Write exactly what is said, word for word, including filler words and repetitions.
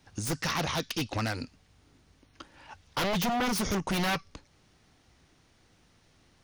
ዝካሓድ ሓቂ ይኮነን ኣብ መጀመር ዝሑል ኩናት